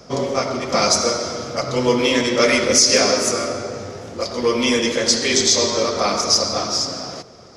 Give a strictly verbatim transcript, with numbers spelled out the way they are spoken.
Un pacco di pasta, la colonnina di Barilla si alza, la colonnina di Can Spese, soldi della pasta, si abbassa.